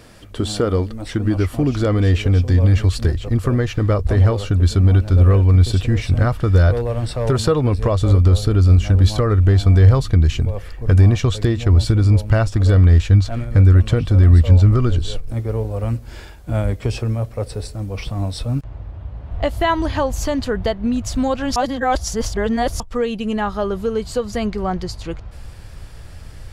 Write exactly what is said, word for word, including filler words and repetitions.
to settled should be the full examination at the initial stage. Information about their health should be submitted to the relevant institution. After that, the resettlement process of those citizens should be started based on their health condition. At the initial stage, our citizens passed examinations and they returned to their regions and villages. A family health center that meets modern cisterns operating in Ağalı village of Zengilan district.